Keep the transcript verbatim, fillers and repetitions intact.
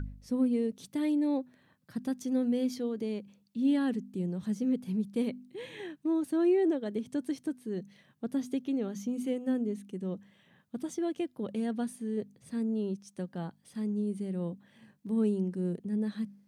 そういう機体の形の名称で イーアール っていうのを初めて見て、もうそういうのがね一つ一つ私的には新鮮なんですけど、私は結構エアバスさんにーいちとかさんにーゼロ、ボーイングななはち